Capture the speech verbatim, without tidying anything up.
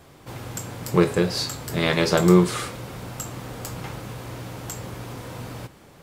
with this, and as I move